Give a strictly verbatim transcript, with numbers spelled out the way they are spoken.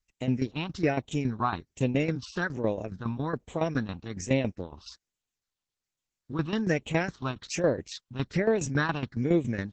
and the Antiochene Rite, to name several of the more prominent examples. Within the Catholic Church, the charismatic movement,